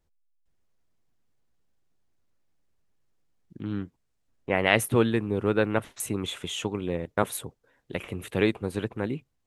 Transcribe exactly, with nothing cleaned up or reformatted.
امم يعني عايز تقول لي ان الرضا النفسي مش في الشغل نفسه، لكن في طريقة نظرتنا ليه؟